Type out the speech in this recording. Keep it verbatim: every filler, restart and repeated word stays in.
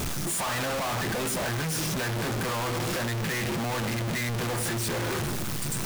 finer particle sizes let the growth penetrate more deeply into the fissure.